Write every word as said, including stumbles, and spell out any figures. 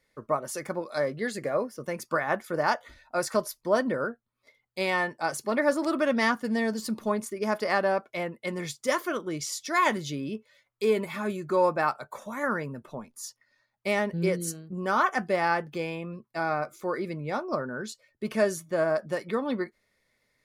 or brought us a couple uh, years ago. So thanks, Brad, for that. Uh, it's called Splendor. And uh, Splendor has a little bit of math in there. There's some points that you have to add up. And, and there's definitely strategy in how you go about acquiring the points. And mm. it's not a bad game uh, for even young learners, because the, the you're only re-